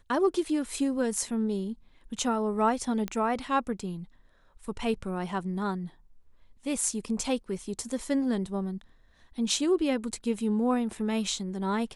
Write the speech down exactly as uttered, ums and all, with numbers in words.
I will give you a few words from me, which I will write on a dried haberdine, for paper I have none. This you can take with you to the Finland woman, and she will be able to give you more information than I